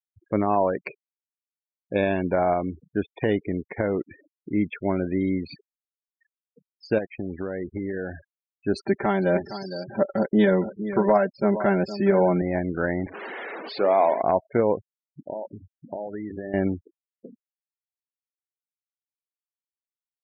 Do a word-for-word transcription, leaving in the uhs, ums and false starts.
phenolic, and um, just take and coat each one of these sections right here, just to kind of, uh, you know, provide some kind of seal on the end grain. So I'll, I'll fill all, all these in.